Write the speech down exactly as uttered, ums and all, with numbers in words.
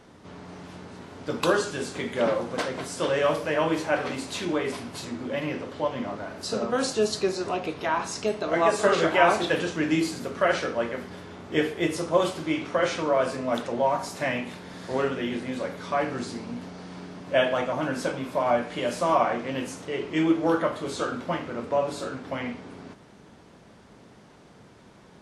the bursters could go, but they could still, they, they always had at least two ways to do any of the plumbing on that. So, so the burst disc is like a gasket that will allow pressure out? I guess sort of a gasket that just releases the pressure. Like if, if it's supposed to be pressurizing like the LOX tank, or whatever they use, they use like hydrazine, at like one hundred seventy-five P S I, and it's, it, it would work up to a certain point, but above a certain point,